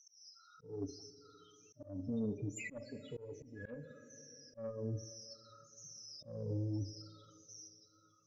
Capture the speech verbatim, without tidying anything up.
uh, being constructed for us again. Um, um,